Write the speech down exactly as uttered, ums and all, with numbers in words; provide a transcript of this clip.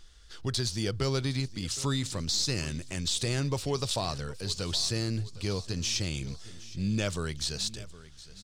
which is the ability to be free from sin and stand before the Father as though sin, guilt, and shame never existed.